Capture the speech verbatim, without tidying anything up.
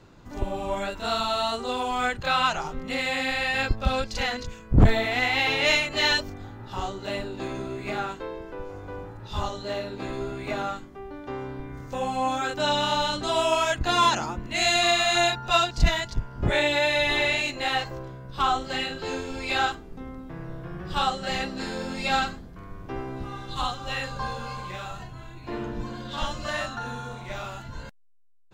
For the Lord God omnipotent reigneth. Hallelujah. Hallelujah. For the Lord God omnipotent reigneth. Hallelujah. Hallelujah. Hallelujah. Hallelujah.